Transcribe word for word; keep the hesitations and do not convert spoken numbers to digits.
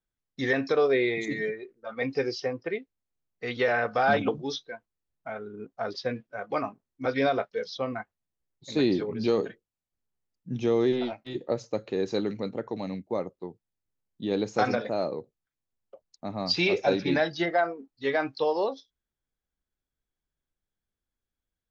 Y dentro Sí. de la mente de Sentry, ella va y lo Ujú. busca al, al cen- a- bueno, más bien a la persona en la que se Sí, vuelve yo, Sentry. yo vi Ajá, hasta que se lo encuentra como en un cuarto y él está ándale. sentado. Ajá, Sí, hasta al ahí vi. final llegan, llegan todos